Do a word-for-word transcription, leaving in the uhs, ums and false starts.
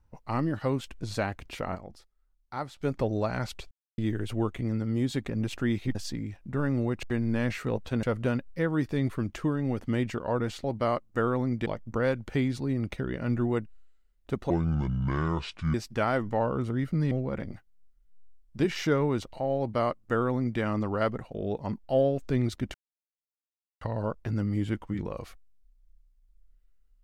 I'm your host, Zach Childs. I've spent the last years working in the music industry here in Tennessee, during which in Nashville, Tennessee, I've done everything from touring with major artists about barreling like Brad Paisley and Carrie Underwood to playing the nastiest dive bars or even the wedding. This show is all about barreling down the rabbit hole on all things guitar and the music we love.